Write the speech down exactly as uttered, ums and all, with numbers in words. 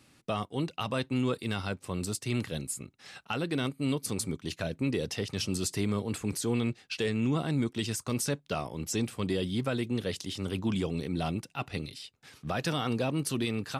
und arbeiten nur innerhalb von Systemgrenzen. Alle genannten Nutzungsmöglichkeiten der technischen Systeme und Funktionen stellen nur ein mögliches Konzept dar und sind von der jeweiligen rechtlichen Regulierung im Land abhängig. Weitere Angaben zu den Kraft